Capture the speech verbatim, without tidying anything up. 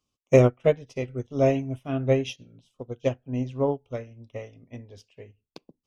They are credited with laying the foundations for the Japanese role-playing game industry.